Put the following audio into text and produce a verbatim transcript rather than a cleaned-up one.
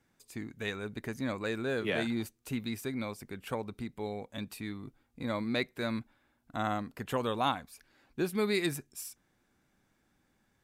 to They Live, because, you know, They Live, yeah. they use T V signals to control the people and to, you know, make them um, control their lives. This movie is